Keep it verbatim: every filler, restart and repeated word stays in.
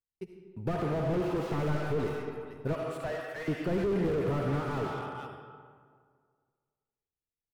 बटमहलको ताला खोले र उसलाई कहिल्यै मेरो घर नआऊ।